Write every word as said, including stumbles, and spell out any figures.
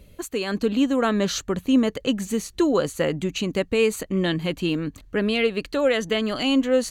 Të janë të lidhura me shpërthimet ekzistuese dyqind e pesë nën hetim. Premieri Victoria's Daniel Andrews